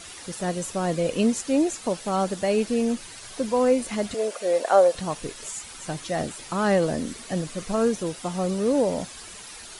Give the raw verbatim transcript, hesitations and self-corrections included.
To satisfy their instincts for father baiting, the boys had to include other topics, such as Ireland and the proposal for Home Rule.